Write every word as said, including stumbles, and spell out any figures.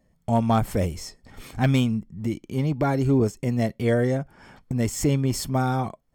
on my face. I mean, the, anybody who was in that area, when they see me smile,